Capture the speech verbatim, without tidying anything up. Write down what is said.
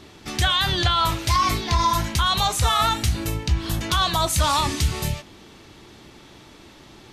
Dunlop, Dunlop, allemaal saam, allemaal saam.